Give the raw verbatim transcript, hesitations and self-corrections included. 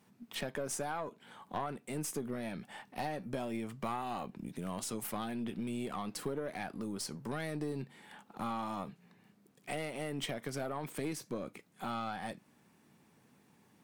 check us out on Instagram at Belly of Bob. You can also find me on Twitter at Lewis of Brandon. Uh, and, and check us out on Facebook uh, at